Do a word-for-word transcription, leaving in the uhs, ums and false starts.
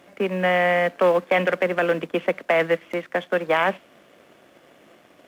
την, το Κέντρο Περιβαλλοντικής Εκπαίδευσης Καστοριάς.